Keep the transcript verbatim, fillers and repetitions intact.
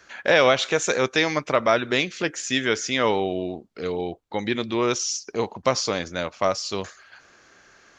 É, eu acho que essa, eu tenho um trabalho bem flexível, assim, eu, eu combino duas ocupações, né? Eu faço